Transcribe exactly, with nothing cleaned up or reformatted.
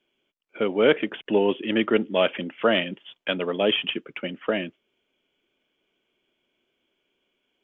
Her work explores immigrant life in France and the relationship between France